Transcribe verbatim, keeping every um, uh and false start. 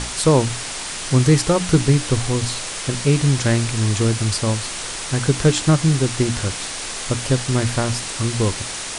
So, when they stopped to bathe the horse, and ate and drank and enjoyed themselves, I could touch nothing that they touched, but kept my fast unbroken.